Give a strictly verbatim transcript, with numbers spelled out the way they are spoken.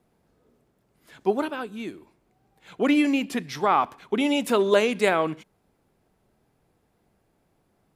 But what about you? What do you need to drop? What do you need to lay down